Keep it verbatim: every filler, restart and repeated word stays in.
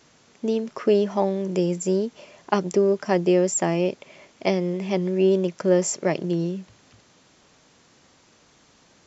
Lim Quee Hong Daisy Abdul Kadir Syed and Henry Nicholas Ridley